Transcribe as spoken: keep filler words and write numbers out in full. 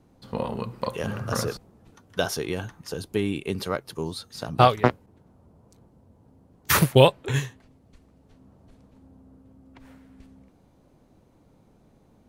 Well, what yeah, that's press. it. That's it, yeah. It says B Interactables sandbox. Oh, yeah. What?